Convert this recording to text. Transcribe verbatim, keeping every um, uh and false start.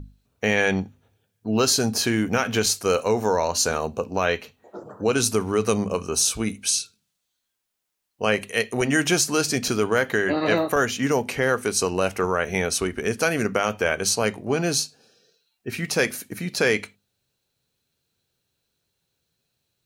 and listen to not just the overall sound, but like, what is the rhythm of the sweeps? Like when you're just listening to the record uh-huh. at first, you don't care if it's a left or right hand sweep. It's not even about that. It's like, when is, if you take, if you take